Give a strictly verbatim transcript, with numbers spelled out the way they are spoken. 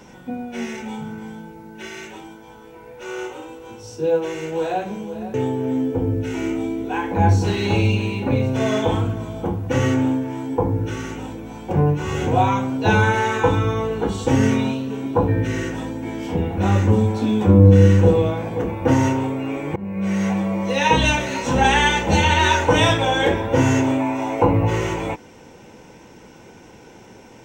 Silhouette, like I said before, walk down the street up to the door. Yeah, let me track that river.